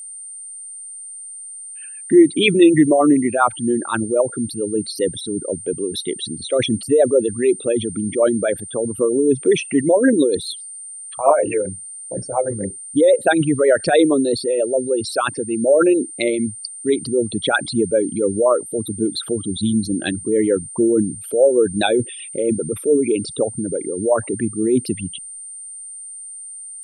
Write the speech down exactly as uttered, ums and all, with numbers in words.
Good evening, good morning, good afternoon, and welcome to the latest episode of Biblioscapes and Discussion. Today I've got the great pleasure of being joined by photographer Lewis Bush. Good morning, Lewis. Hi, Ewan. Thanks for having me. Yeah, thank you for your time on this uh, lovely Saturday morning. Um, great to be able to chat to you about your work, photo books, photo zines, and, and where you're going forward now. Um, but before we get into talking about your work, it'd be great if you